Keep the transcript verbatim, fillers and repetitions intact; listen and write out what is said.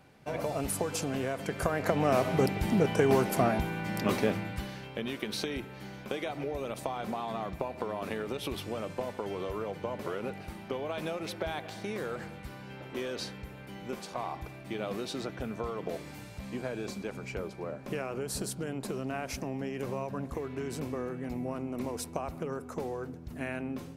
Unfortunately, you have to crank them up, but, but they work fine. Okay. And you can see they got more than a five mile an hour bumper on here. This was when a bumper was a real bumper in it. But what I noticed back here is the top. You know, this is a convertible. You've had this in different shows where? Yeah, this has been to the national meet of Auburn Cord Duesenberg and won the most popular cord. And